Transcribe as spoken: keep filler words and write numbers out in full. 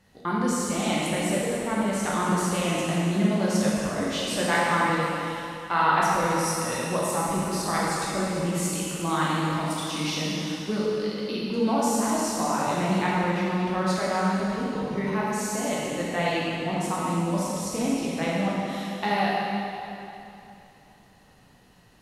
understands, they said that the Prime Minister understands a minimalist approach, so that kind of, uh, I suppose, uh, what some people describe as tokenistic line in the Constitution, will, it will not satisfy many Aboriginal and Torres Strait Islander people who have said that they want something more substantive. They want uh,